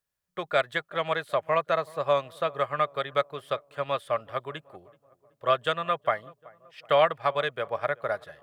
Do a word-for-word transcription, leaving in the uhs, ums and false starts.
Two କାର୍ଯ୍ୟକ୍ରମରେ ସଫଳତାର ସହ ଅଂଶଗ୍ରହଣ କରିବାକୁ ସକ୍ଷମ ଷଣ୍ଢଗୁଡ଼ିକୁ ପ୍ରଜନନ ପାଇଁ ଷ୍ଟଡ୍ ଭାବରେ ବ୍ୟବହାର କରାଯାଏ ।